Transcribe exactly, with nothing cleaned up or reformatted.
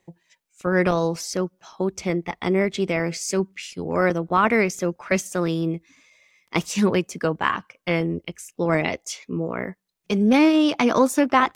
fertile, so potent. The energy there is so pure. The water is so crystalline. I can't wait to go back and explore it more. In May, I also got